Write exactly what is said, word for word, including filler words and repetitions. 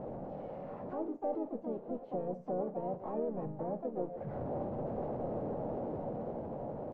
I decided to take pictures so that I remember the look.